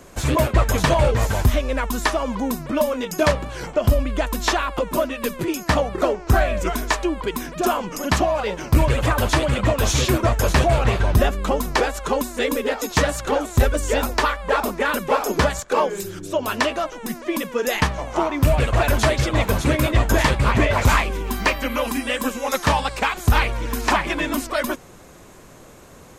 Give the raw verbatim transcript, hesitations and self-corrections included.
Smoke up the bowl, hanging out the sunroof, blowing it dope. The homie got the chop up under the peacoat. Go crazy, stupid, dumb, retarded. Northern California gonna shoot up a party. Left coast, best coast, aim it at your chest coast. Ever since Pac Dabba got about the west coast. So my nigga, we feeding for that. forty-one, the Federation, nigga, bringing it back. Bitch, make them nosy neighbors wanna call the cops. Tight, cracking in them scrapers.